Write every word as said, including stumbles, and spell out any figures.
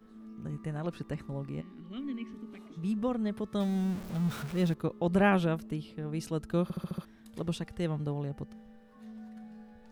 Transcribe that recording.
tie najlepšie technológie. Hlavne nech sa to tak výborne potom, vieš, ako odráža v tých výsledkoch, lebo však tie vám dovolia potom